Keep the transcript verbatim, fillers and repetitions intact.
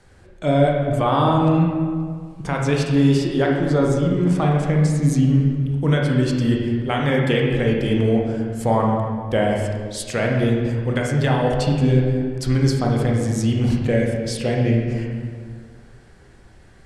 Äh, waren tatsächlich Yakuza sieben, Final Fantasy sieben und natürlich die lange Gameplay-Demo von Death Stranding. Und das sind ja auch Titel, zumindest Final Fantasy sieben und Death Stranding,